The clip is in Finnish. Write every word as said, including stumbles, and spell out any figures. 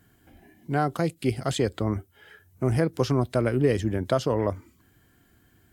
Nämä kaikki asiat on, ne on helppo sanoa tällä yleisyyden tasolla.